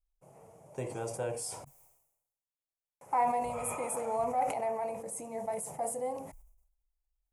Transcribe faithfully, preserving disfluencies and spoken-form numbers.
Thank you, Aztecs. Hi, my name is Paisley Wollenbrock, and I'm running for Senior Vice President.